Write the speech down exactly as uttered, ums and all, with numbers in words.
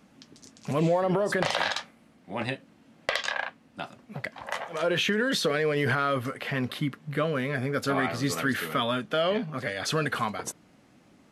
One more and I'm broken. One hit. Nothing. Okay. I'm out of shooters, so anyone you have can keep going. I think that's everybody because oh, these three fell out though. Yeah. Okay, yeah, so we're into combats.